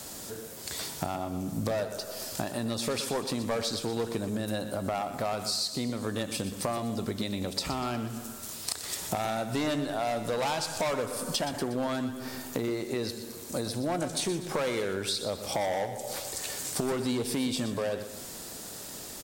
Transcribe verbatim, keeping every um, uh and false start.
Um, but in those first fourteen verses, we'll look in a minute about God's scheme of redemption from the beginning of time. Uh, then uh, the last part of chapter one is, is one of two prayers of Paul for the Ephesian brethren.